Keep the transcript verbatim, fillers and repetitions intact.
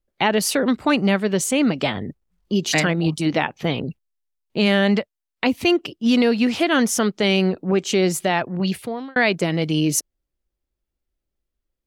at a certain point, never the same again each time you do that thing. And I think, you know, you hit on something, which is that we form our identities